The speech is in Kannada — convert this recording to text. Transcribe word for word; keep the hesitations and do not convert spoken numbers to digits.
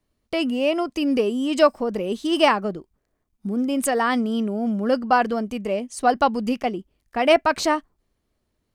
ಹೊಟ್ಟೆಗ್ ಏನೂ ತಿನ್ದೇ ಈಜೋಕ್ ಹೋದ್ರೆ ಹೀಗೇ ಆಗೋದು. ಮುಂದಿನ್ಸಲ ನೀನು ಮುಳುಗ್ಬಾರ್ದು ಅಂತಿದ್ರೆ ಸ್ವಲ್ಪ ಬುದ್ಧಿ ಕಲಿ, ಕಡೇ ಪಕ್ಷ